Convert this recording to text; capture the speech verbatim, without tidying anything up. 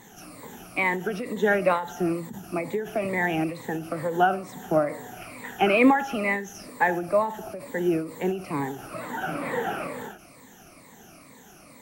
and Bridget and Jerry Dobson, my dear friend Mary Anderson for her love and support, and A. Martinez, I would go off a cliff for you anytime.